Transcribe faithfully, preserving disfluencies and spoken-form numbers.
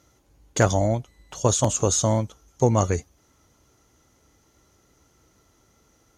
quarante, trois cent soixante Pomarez